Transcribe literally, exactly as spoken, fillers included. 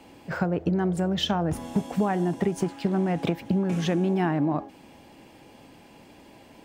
І нам залишалось буквально тридцять кілометрів, і ми вже міняємо